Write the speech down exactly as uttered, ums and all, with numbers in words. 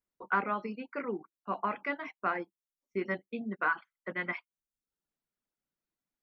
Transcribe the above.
a roddir i grŵp o organebau sydd yn unfath yn enetig.